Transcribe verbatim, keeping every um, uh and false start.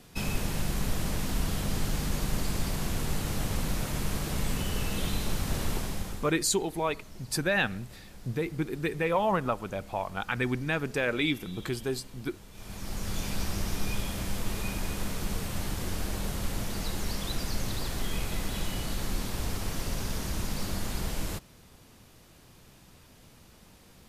But it's sort of like, to them, they but they, they are in love with their partner, and they would never dare leave them, because there's the,